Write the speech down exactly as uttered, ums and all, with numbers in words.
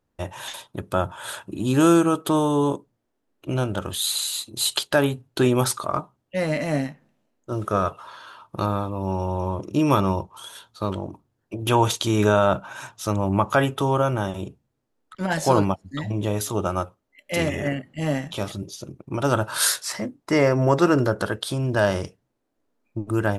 やっぱ、いろいろと、なんだろう、し、しきたりと言いますか？ええ、えなんか、あのー今の、その、常識が、その、まかり通らないえ。まあそうでところまですね。飛んじゃいそうだなっえていうえ、ええ、え気がするんですよね。まあだから、せって戻るんだったら近代ぐらい